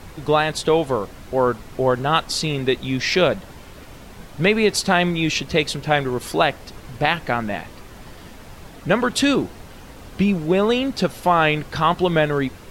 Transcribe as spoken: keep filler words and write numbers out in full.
glanced over or or not seen that you should. Maybe it's time you should take some time to reflect back on that. Number two, be willing to find complementary